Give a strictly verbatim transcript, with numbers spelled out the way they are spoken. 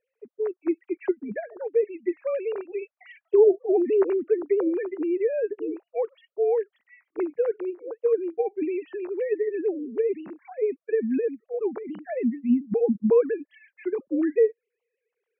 it, it, it should be done in a very discerning way. So only in containment areas, in hotspots, in certain, certain populations where there is a very high prevalence or a very high disease burden should a poll take